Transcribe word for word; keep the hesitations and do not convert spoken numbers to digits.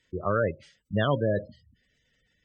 All right. Now that